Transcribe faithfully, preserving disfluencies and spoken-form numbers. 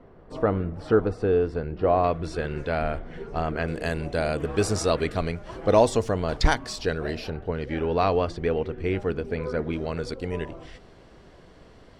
from services and jobs and uh, um, and and uh, the businesses that will be coming, but also from a tax generation point of view to allow us to be able to pay for the things that we want as a community.